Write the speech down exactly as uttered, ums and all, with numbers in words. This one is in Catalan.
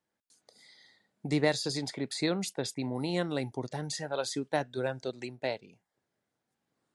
Diverses inscripcions testimonien la importància de la ciutat durant tot l'imperi.